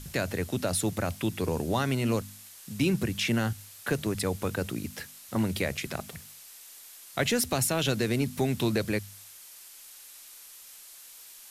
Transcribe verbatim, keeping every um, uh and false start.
a trecut asupra tuturor oamenilor din pricina că toți au păcătuit. Am încheiat citatul. Acest pasaj a devenit punctul de plecare